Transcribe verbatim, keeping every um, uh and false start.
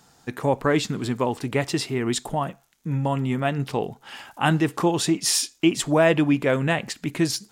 The cooperation that was involved to get us here is quite monumental. And of course, it's it's where do we go next? Because